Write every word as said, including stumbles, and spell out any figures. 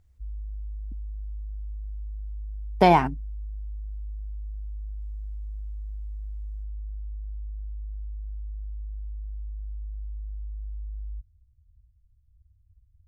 对呀，